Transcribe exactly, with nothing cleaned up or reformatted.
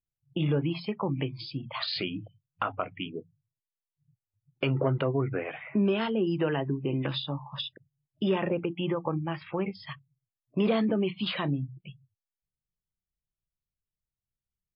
Y lo dice convencida. Sí, ha partido. En cuanto a volver... Me ha leído la duda en los ojos y ha repetido con más fuerza, mirándome fijamente.